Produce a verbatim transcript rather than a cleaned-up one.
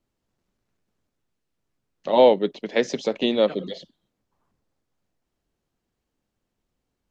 اه، بت- بتحس بسكينة في الجسم.